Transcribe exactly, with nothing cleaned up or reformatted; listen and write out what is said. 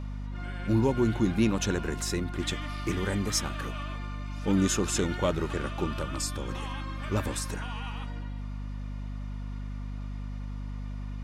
Un luogo in cui il vino celebra il semplice e lo rende sacro. Ogni sorso è un quadro che racconta una storia, la vostra.